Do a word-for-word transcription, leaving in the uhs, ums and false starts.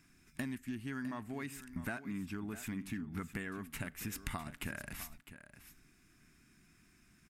And if you're hearing my voice, that means you're listening to the Bear of Texas podcast.